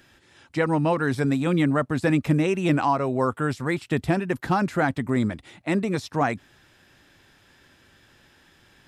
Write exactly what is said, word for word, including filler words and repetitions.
General Motors and the union representing Canadian auto workers reached a tentative contract agreement, ending a strike.